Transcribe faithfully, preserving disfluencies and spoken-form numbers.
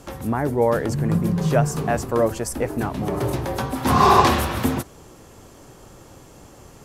my roar is going to be just as ferocious, if not more.